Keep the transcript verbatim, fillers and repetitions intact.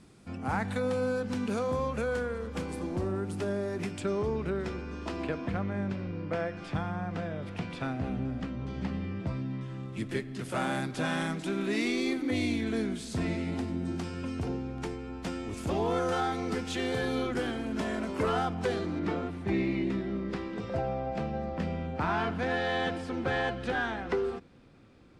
I couldn't hold her, 'cause the words that he told her kept coming back time after time. You picked a fine time to leave me, Lucy, with four hungry children and a crop in the field. I've had some bad times,